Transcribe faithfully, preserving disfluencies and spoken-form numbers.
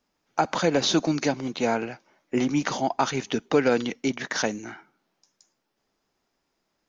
Après la Seconde Guerre mondiale, les migrants arrivent de Pologne et d'Ukraine.